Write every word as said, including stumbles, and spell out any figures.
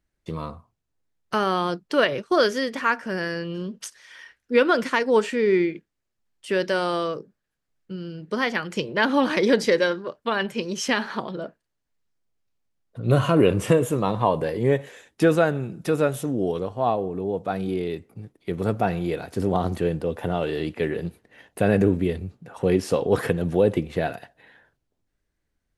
行吗？呃，对，或者是他可能原本开过去觉得嗯不太想停，但后来又觉得不不然停一下好了。那他人真的是蛮好的欸，因为就算就算是我的话，我如果半夜也不算半夜啦，就是晚上九点多看到有一个人站在路边挥手，我可能不会停下来。